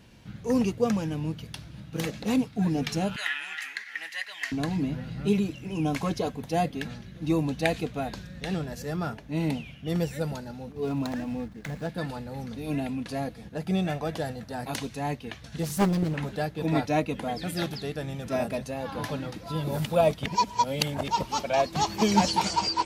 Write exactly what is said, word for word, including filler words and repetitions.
Ungekuwa mwanamke, yani unataka mtu, unataka mwanaume ili unangoja akutake ndio umtake pale. Yaani unasema eh mimi sasa mwanamke, wewe mwanamke. Nataka mwanaume. Wewe unamtaka. Lakini nangoja anitake. Akutake. Ndio sasa mimi nimtake pale. Umtake pale. Sasa hiyo tutaita nini pale? Taka taka. Uko na ujinga mpwaki. Wengi.